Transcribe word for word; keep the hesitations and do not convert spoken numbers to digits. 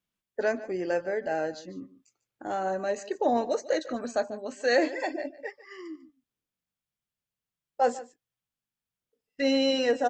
Tranquila, é verdade. Ai, mas que bom, eu gostei de conversar com você. Faz- Sim,